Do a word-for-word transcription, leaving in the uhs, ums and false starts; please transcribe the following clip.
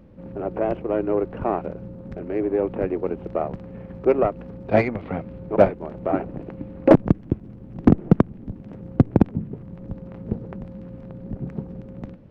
and I'll pass what I know to Carter, and maybe they'll tell you what it's about. Good luck. Thank you, my friend. Okay, boy. Bye.